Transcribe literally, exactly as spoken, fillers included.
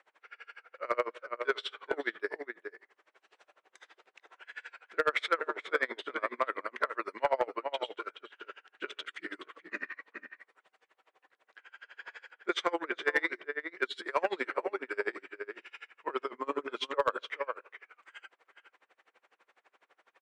of, of this holy day. Holy day. There are several things, and I'm not going to cover them all, but all, just, just, just a few. This holy day is the only holy day where the moon is dark. dark.